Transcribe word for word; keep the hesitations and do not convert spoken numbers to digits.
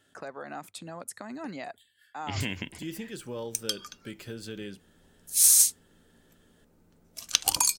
clever enough to know what's going on yet. Um, Do you think as well that because it is